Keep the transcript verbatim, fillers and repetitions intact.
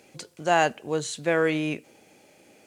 that was very